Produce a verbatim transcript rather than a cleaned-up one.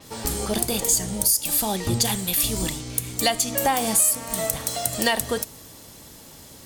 Corteccia, muschio, foglie, gemme, fiori. La città è assopita. Narcotici.